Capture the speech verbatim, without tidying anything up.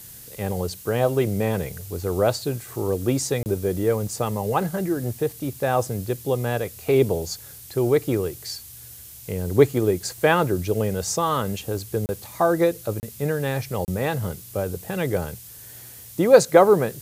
Analyst Bradley Manning was arrested for releasing the video and some one hundred fifty thousand diplomatic cables to WikiLeaks. And WikiLeaks founder Julian Assange has been the target of an international manhunt by the Pentagon. The U S government